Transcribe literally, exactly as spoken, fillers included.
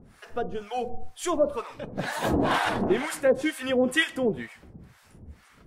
Pas de jeu de mots sur votre nom. Les moustachus finiront-ils tondus?